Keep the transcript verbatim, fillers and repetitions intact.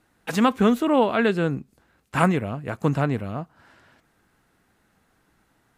마지막 변수로 알려진 단일화, 야권 단일화.